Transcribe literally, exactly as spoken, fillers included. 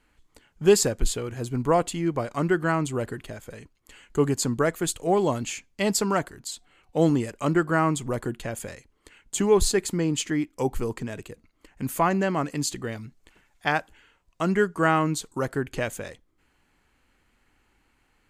This episode has been brought to you by Underground's Record Cafe. Go get some breakfast or lunch and some records, only at Underground's Record Cafe, two oh six Main Street, Oakville, Connecticut. And find them on Instagram at Underground's Record Cafe.